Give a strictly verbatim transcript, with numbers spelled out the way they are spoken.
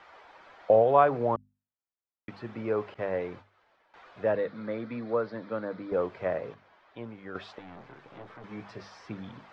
all I want to be okay, that it maybe wasn't going to be okay in your standard, and for you to see